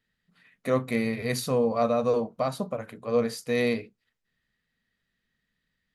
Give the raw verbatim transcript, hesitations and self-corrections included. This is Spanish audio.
Creo que eso ha dado paso para que Ecuador esté